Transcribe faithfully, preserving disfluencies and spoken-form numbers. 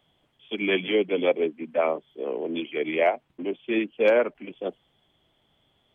sur les lieux de leur résidence euh, au Nigeria. Le C I C R plus